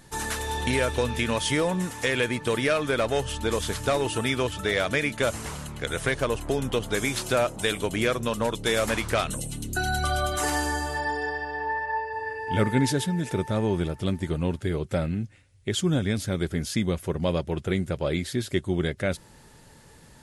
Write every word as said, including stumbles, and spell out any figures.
Y a continuación, el editorial de La Voz de los Estados Unidos de América, que refleja los puntos de vista del gobierno norteamericano. La Organización del Tratado del Atlántico Norte, OTAN, es una alianza defensiva formada por treinta países que cubre a casi